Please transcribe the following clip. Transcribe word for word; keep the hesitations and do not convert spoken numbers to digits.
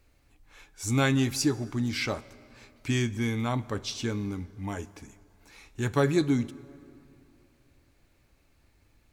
Знание всех Упанишад, переданное нам почтенным Майтри. Я поведаю